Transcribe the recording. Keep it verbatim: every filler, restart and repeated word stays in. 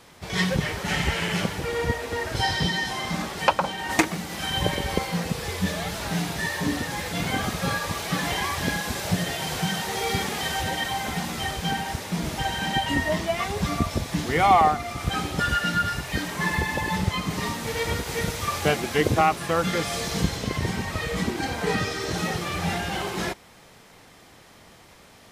We are. It's at the Big Top Circus.